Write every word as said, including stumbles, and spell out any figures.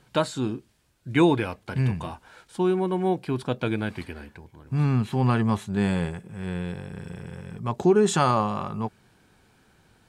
出す量であったりとか、うん、そういうものも気を使ってあげないといけないということになります。うん、そうなりますね。えーまあ、高齢者の